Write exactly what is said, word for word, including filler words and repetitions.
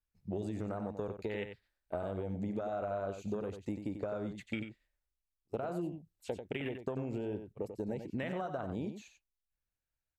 vozíš ho na motorke, ja neviem, vyváraš do reštiky, kávičky. Zrazu však príde k tomu, že proste nech, nehľadá nič